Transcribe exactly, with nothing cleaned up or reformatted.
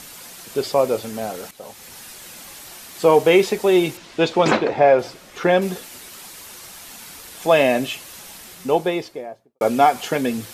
This saw doesn't matter. So, so basically, this one has trimmed flange, no base gasket. I'm not trimming